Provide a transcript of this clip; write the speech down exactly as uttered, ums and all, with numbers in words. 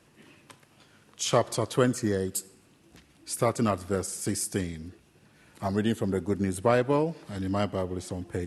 chapter twenty-eight, starting at verse sixteen. I'm reading from the Good News Bible, and in my Bible it's on page